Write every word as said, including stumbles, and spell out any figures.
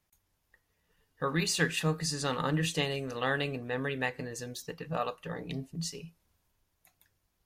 Her research focuses on understanding the learning and memory mechanisms that develop during infancy.